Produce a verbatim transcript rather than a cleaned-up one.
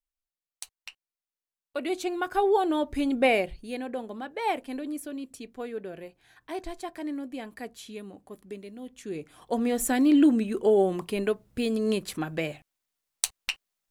Odiochieng' ma kawuono piny ber, yien odongo maber kendo nyiso ni tipo yudore. Aeto achako aneno dhiang' ka chiemo, koth bende nochwe, omiyo sani lum oom kendo piny ng'ich maber.